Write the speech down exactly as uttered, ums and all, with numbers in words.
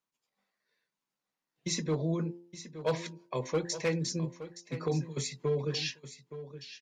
Diese beruhen oft auf Volkstänzen, die kompositorisch